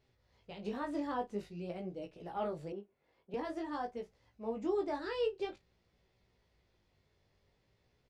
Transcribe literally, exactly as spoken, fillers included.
يعني جهاز الهاتف اللي عندك الأرضي، جهاز الهاتف موجودة هاي